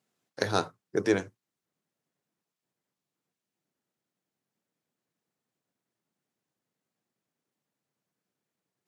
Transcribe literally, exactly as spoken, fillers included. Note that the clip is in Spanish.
Ajá, ¿qué tiene?